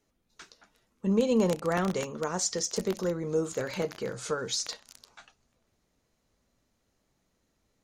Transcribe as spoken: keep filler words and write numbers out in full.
When meeting in a grounding, Rastas typically remove their headgear first.